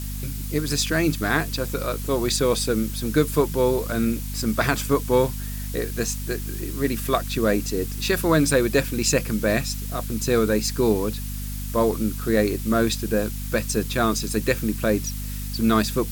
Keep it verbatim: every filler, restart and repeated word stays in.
It was a strange match. I, th- I thought we saw some, some good football and some bad football. It, this, the, it really fluctuated. Sheffield Wednesday were definitely second best up until they scored. Bolton created most of the better chances. They definitely played some nice football.